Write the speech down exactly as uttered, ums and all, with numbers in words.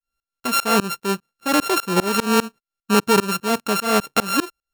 По шалости, хорошо сложенный, на первый взгляд казалось один